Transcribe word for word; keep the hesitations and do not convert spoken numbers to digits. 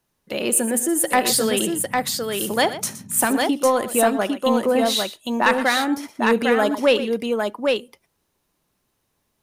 days, and this is actually this is actually flipped. Some flipped. people, if you Some have like people, English, if you have, like, English background, background, you would be like, wait, you would be like, wait.